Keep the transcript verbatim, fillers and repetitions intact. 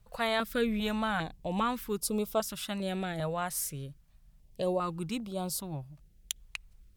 kwan afa wiem a ɔmanfo tumi fa so hwɛ nneɛma a ɛwɔ ase. Ɛwɔ agodibea nso wɔ hɔ.